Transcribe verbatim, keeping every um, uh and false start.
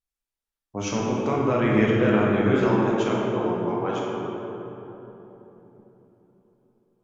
Ошондуктан дарыгерлер аны өз алдынча оңдогонго мажбур.